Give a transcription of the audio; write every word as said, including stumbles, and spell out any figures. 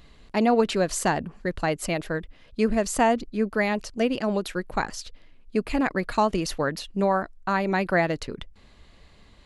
"I know what you have said," replied Sandford. "You have said you grant Lady Elmwood's request. You cannot recall these words, nor I my gratitude."